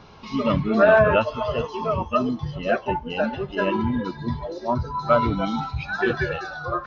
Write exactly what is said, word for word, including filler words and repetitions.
Sylvain Benoît de l'association des Amitiés Acadiennes et anime le groupe France Wallonie Bruxelles.